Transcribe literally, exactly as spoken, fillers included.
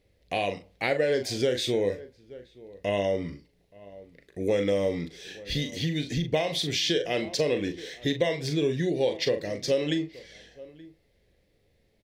Um, I ran into Zexor um, when um, he he was he bombed some shit on Tunnelly. He bombed this little U-Haul truck on Tunnelly.